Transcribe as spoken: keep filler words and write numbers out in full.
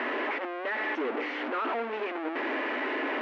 connected, not only in